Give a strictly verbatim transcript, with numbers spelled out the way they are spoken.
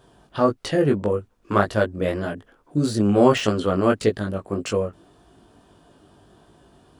How terrible, muttered Bernard, whose emotions were not yet under control.